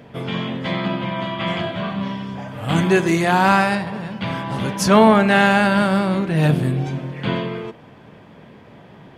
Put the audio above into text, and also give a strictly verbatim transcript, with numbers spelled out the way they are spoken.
Under the eye of a torn out heaven,